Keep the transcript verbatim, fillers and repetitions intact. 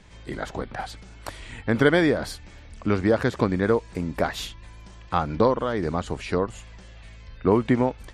y las cuentas. Entre medias, los viajes con dinero en cash a Andorra y demás offshores. Lo último